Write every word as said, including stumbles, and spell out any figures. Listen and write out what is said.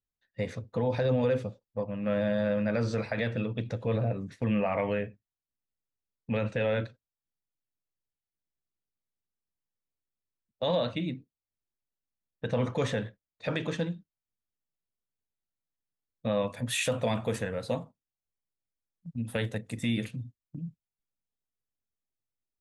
هيفكروه حاجة مقرفة رغم إن من ألذ الحاجات اللي ممكن تاكلها الفول من العربية. ولا أنت إيه رأيك؟ آه أكيد. طب الكشري تحب الكشري؟ آه ما تحبش الشطة مع الكشري بقى صح؟ فايتك كتير.